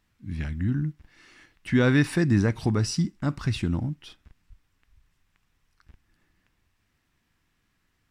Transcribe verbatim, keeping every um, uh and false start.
virgule, tu avais fait des acrobaties impressionnantes,